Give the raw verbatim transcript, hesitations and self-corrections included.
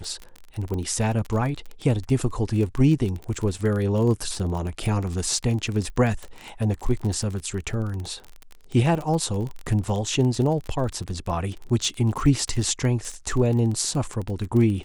and when he sat upright, he had a difficulty of breathing, which was very loathsome on account of the stench of his breath and the quickness of its returns. He had also convulsions in all parts of his body, which increased his strength to an insufferable degree,